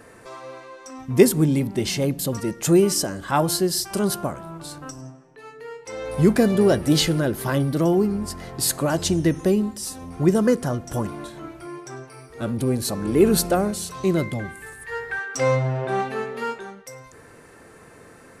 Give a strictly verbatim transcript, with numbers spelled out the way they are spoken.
This will leave the shapes of the trees and houses transparent. You can do additional fine drawings, scratching the paints with a metal point. I'm doing some little stars in a dome.